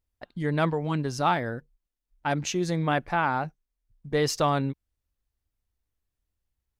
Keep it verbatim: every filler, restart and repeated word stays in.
your number one desire. I'm choosing my path based on